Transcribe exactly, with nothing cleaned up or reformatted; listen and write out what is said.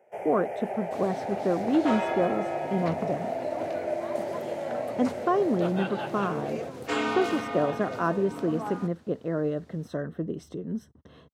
support to progress with their reading skills in academics. And finally, number five, social skills are obviously a significant area of concern for these students.